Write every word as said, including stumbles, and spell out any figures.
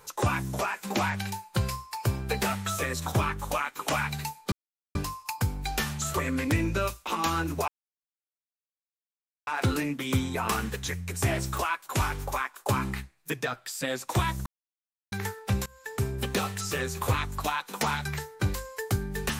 Quack, quack, quack. The duck says quack, quack, quack. Swimming in the pond, waddling beyond. The chicken says quack, quack, quack, quack. The duck says quack. The duck says quack, quack, quack.